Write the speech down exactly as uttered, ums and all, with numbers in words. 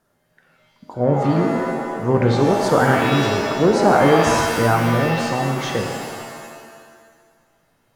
Granville wurde so zu einer Insel, größer als der Mont Saint-Michel.